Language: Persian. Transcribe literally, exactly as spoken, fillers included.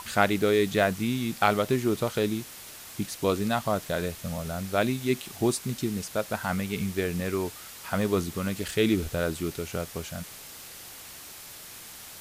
خریدای جدید، البته ژوتا خیلی فیکس بازی نخواهد کرد احتمالاً، ولی یک حسنی که نسبت به همه این ورنر و همه بازیکنایی که خیلی بهتر از ژوتا شاید باشن